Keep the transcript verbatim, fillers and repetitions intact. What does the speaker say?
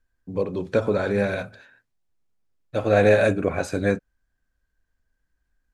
برضه بتاخد عليها، بتاخد عليها اجر وحسنات.